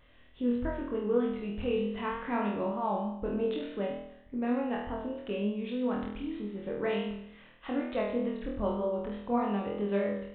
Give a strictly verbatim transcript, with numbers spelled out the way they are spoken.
He was perfectly willing to be paid his half-crown and go home, but Major Flint, remembering that Puffin's game usually went to pieces if it rained, had rejected this proposal with the scorn that it deserved.